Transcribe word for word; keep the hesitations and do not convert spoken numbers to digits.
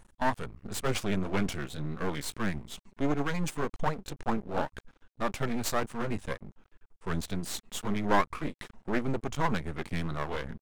Often, especially in the winters and early springs, we would arrange for a point-to-point walk, not turning aside for anything. For instance, swimming Rock Creek, or even the Potomac if it came in our way.